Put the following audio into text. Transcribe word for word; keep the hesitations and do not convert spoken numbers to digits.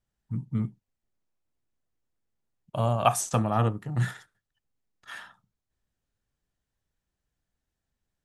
م- م- اه، احسن من العربي كمان.